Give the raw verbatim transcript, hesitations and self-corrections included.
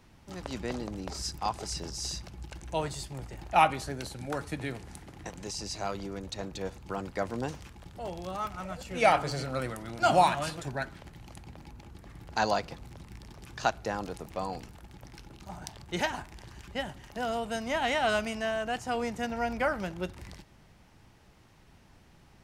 How long have you been in these offices? Oh, I just moved in. Obviously, there's some work to do. And this is how you intend to run government? Oh, well, I'm, I'm not sure. The office isn't really where we would no, want no, to run. I like it. Cut down to the bone. Uh, yeah, yeah. No, then, yeah, yeah. I mean, uh, that's how we intend to run government, with